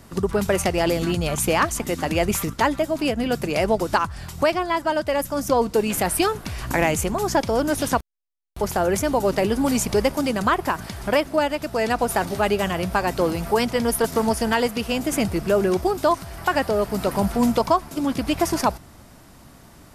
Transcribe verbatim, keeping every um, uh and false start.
Grupo Empresarial en Línea S A, Secretaría Distrital de Gobierno y Lotería de Bogotá juegan las baloteras con su autorización. Agradecemos a todos nuestros apostadores en Bogotá y los municipios de Cundinamarca. Recuerde que pueden apostar, jugar y ganar en Pagatodo. Encuentren nuestros promocionales vigentes en w w w punto pagatodo punto com punto co y multiplique sus apuestas.